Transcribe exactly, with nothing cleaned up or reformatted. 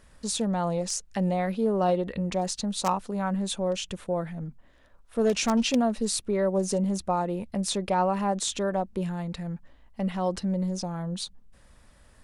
Sir Melias, and there he alighted and dressed him softly on his horse to fore him. For the truncheon of his spear was in his body, and Sir Galahad stirred up behind him, and held him in his arms.